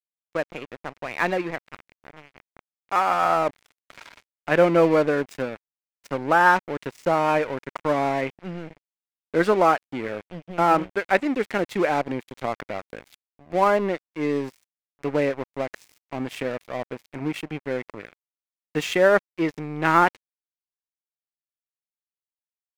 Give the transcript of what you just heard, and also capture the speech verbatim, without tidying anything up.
webpage at some point. I know you have time. Uh, I don't know whether to to laugh or to sigh or to cry. Mm-hmm. There's a lot here. Mm-hmm. Um, th- I think there's kind of two avenues to talk about this. One is the way it reflects on the sheriff's office, and we should be very clear. The sheriff is not